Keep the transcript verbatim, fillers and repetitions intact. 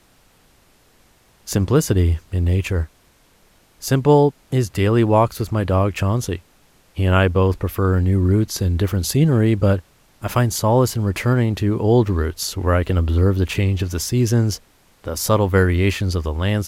Simplicity in nature. Simple is daily walks with my dog Chauncey. He and I both prefer new routes and different scenery, but I find solace in returning to old routes where I can observe the change of the seasons, the subtle variations of the landscape,